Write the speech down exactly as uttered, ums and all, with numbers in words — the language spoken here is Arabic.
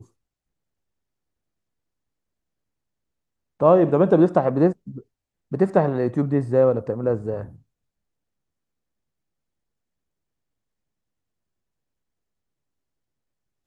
طيب، طب انت بتفتح بتف- بتفتح اليوتيوب دي ازاي ولا بتعملها ازاي؟